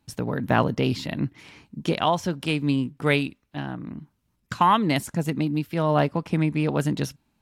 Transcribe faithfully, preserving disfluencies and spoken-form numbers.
the word validation, also gave me great um, calmness, because it made me feel like, okay, maybe it wasn't just